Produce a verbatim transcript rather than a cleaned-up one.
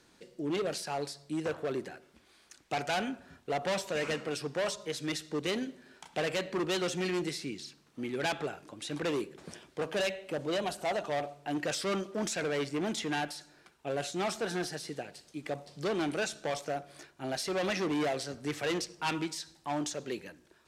universals i de qualitat. Per tant, l'aposta d'aquest pressupost és més potent per aquest proper dos mil vint-i-sis, millorable, com sempre dic, però crec que podem estar d'acord en que són uns serveis dimensionats a les nostres necessitats i que donen resposta en la seva majoria als diferents àmbits on s'apliquen.